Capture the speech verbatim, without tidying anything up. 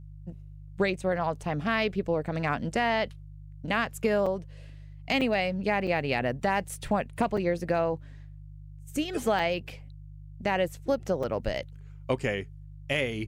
rates were at an all-time high. People were coming out in debt, not skilled. Anyway, yada, yada, yada. That's a tw- couple years ago. Seems like that has flipped a little bit. Okay. A,